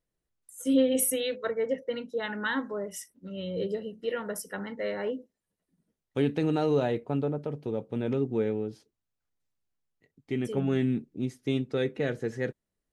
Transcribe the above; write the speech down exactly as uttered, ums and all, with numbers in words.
Sí, sí, porque ellos tienen que animar, pues eh, ellos inspiran básicamente ahí. Oye, yo tengo una duda ahí, cuando la tortuga pone los huevos, tiene como Sí. un instinto de quedarse cerca.